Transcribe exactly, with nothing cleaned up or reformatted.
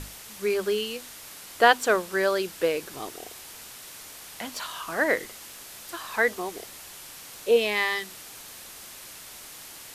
Really? That's a really big moment. It's hard. It's a hard moment. And